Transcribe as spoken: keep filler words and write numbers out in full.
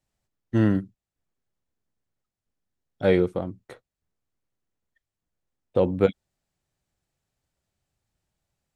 امم. ايوه فاهم. طب